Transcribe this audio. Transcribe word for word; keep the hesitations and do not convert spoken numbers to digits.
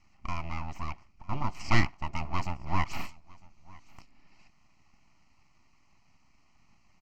And I was like, I'm afraid that that wasn't worth